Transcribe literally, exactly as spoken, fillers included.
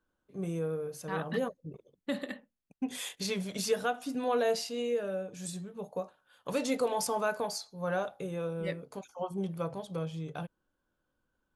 Mais euh, ça avait l'air Ah. bien. J'ai vu- j'ai rapidement lâché, euh, je sais plus pourquoi. En fait, j'ai commencé en vacances, voilà. Et Yep. euh, quand je suis revenue de vacances, bah, j'ai arrêté.